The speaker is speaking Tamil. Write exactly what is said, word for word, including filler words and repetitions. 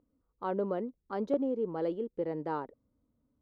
அனுமன் அஞ்சனேரி மலையில் பிறந்தார்.